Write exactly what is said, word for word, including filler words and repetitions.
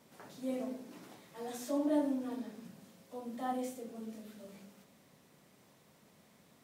Quiero, a la sombra de un ala, contar este cuento en flor.